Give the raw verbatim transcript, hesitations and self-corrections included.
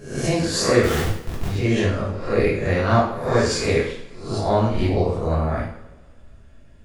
The taint of slavery, the contagion of plague that had not quite escaped, was on the people of Illinois.